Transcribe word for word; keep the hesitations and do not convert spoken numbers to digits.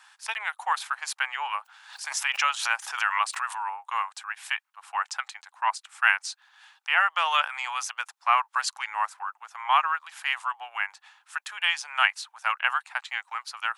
setting a course for Hispaniola, since they judged that thither must Rivero go to refit before attempting to cross to France. The Arabella and the Elizabeth plowed briskly northward with a moderately favorable wind for two days and nights without ever catching a glimpse of their